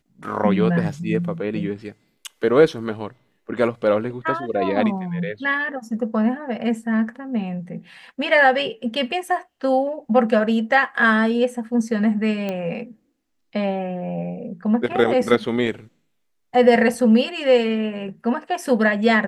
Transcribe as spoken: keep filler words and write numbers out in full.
rollotes así de papel y yo Imagínate. decía, pero eso es mejor, porque a los pelados les gusta subrayar y tener No, eso. claro, si te puedes ver, exactamente. Mira, David, ¿qué piensas tú? Porque ahorita hay esas funciones de, eh, ¿cómo es De que re- es? resumir, Eh, de resumir y de, ¿cómo es que subrayar